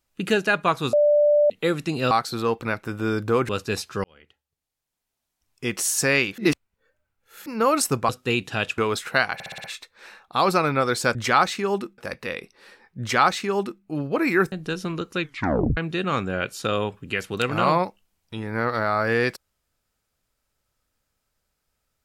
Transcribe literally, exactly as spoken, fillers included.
because that box was everything else. The box was open after the dojo was destroyed. It's safe. It Notice the box they touched was trashed. I was on another set. Josh Heald that day. Josh Heald, what are your... Th- it doesn't look like I did on that, so I guess we'll never know. Oh, you know, uh, it's...